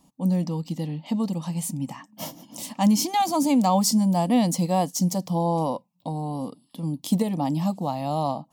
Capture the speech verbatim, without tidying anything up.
오늘도 기대를 해보도록 하겠습니다. 아니 신현 선생님 나오시는 날은 제가 진짜 더 어, 좀 기대를 많이 하고 와요.